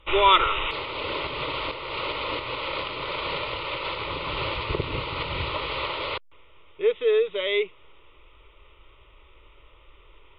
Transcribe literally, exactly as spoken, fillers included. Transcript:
Water. This is a